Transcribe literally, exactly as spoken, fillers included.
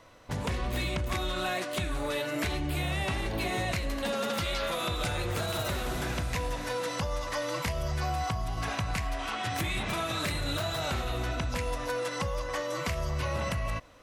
People like you and me can't get enough. People like us. People in love.